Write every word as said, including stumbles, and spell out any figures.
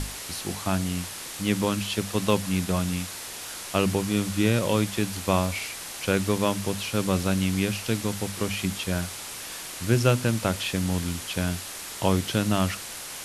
wysłuchani, nie bądźcie podobni do nich, albowiem wie Ojciec wasz, czego wam potrzeba, zanim jeszcze go poprosicie. Wy zatem tak się módlcie: Ojcze nasz,